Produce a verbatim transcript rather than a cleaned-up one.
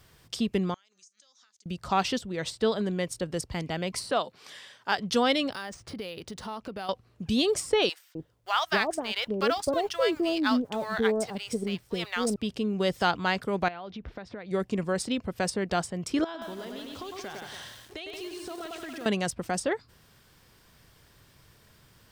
keep in mind. We still have to be cautious. We are still in the midst of this pandemic. So uh, joining us today to talk about being safe while vaccinated, but also enjoying the outdoor activities safely. I'm now speaking with uh, microbiology professor at York University, Professor Dasantila Golemi-Kotra. Thank you so much for joining us, Professor.